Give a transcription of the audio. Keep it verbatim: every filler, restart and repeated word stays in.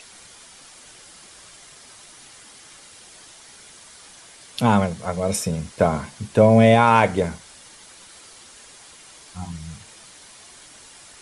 Ah, mas agora sim, tá. Então é a águia. Ah,